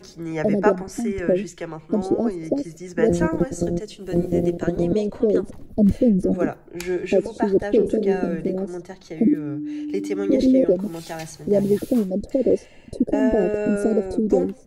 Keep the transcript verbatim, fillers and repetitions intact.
qui n'y avaient pas pensé euh, jusqu'à maintenant et qui se disent bah tiens ouais, ce serait peut-être une bonne idée d'épargner, mais combien? Donc voilà, je, je vous partage en tout cas euh, les commentaires qu'il y a eu, euh, les témoignages qu'il y a eu en commentaire la semaine dernière. Euh, bon,